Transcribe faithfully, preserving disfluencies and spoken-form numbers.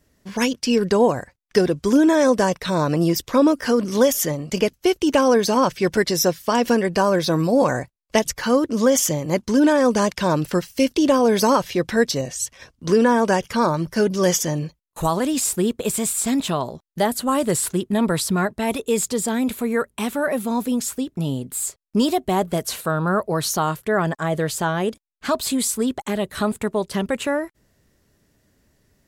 right to your door. Go to Blue Nile dot com and use promo code LISTEN to get fifty dollars off your purchase of five hundred dollars or more. That's code LISTEN at Blue Nile dot com for fifty dollars off your purchase. Blue Nile dot com, code LISTEN. Quality sleep is essential. That's why the Sleep Number Smart Bed is designed for your ever-evolving sleep needs. Need a bed that's firmer or softer on either side? Helps you sleep at a comfortable temperature?